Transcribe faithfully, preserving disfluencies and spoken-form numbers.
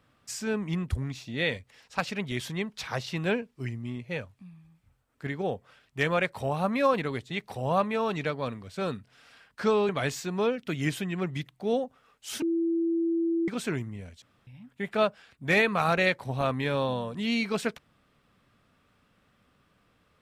말씀인 동시에 사실은 예수님 자신을 의미해요. 음. 그리고 내 말에 거하면이라고 했죠. 이 거하면이라고 하는 것은 그 말씀을 또 예수님을 믿고 수 이것을 의미하죠. 그러니까 내 말에 거하면 이것을